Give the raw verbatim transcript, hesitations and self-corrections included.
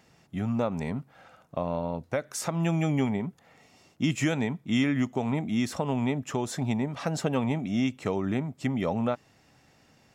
윤남님, 어, 백삼육육육님, 이주연님, 이일육공님, 이선웅님, 조승희님, 한선영님, 이겨울님, 김영란.